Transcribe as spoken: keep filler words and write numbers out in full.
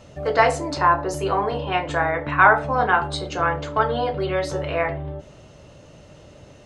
The Dyson Tap is the only hand dryer powerful enough to draw in twenty-eight liters of air